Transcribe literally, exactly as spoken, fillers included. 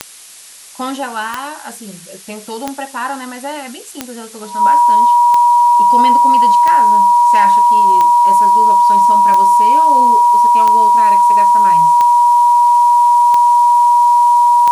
Congelar, assim, tem todo um preparo, né? Mas é, é bem simples, eu tô gostando bastante. E comendo comida de casa, você acha que essas duas opções são pra você ou você tem alguma outra área que você gasta mais?